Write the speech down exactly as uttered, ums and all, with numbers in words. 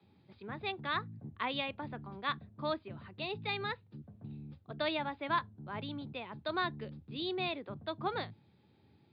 しませんか？アイアイパソコンが講師を派遣しちゃいます。お問い合わせは割りみてアットマーク ジーメールドットコム